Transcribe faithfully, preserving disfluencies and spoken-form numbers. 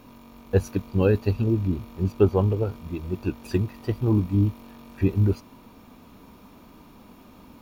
Es gibt neue Technologien, insbesondere die Nickel-Zink-Technologie für Industrie.